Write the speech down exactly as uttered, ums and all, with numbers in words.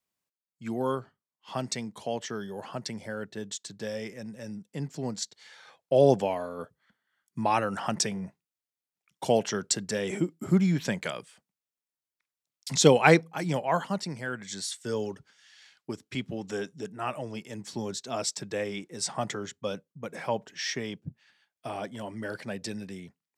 your hunting culture, your hunting heritage today, and and influenced all of our modern hunting culture today, who who do you think of? So I, I you know, our hunting heritage is filled with people that that not only influenced us today as hunters, but but helped shape uh, you know, American identity